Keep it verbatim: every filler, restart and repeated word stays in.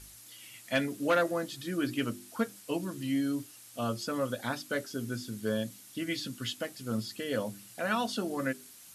And what I wanted to do is give a quick overview of some of the aspects of this event, give you some perspective on scale, and I also wanted